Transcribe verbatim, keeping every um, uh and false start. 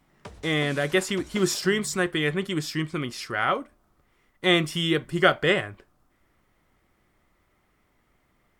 and I guess he he was stream sniping. I think he was stream sniping Shroud, and he he got banned.